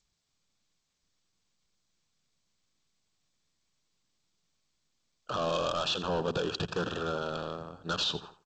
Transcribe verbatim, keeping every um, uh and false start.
اه عشان هو بدأ يفتكر آه، نفسه.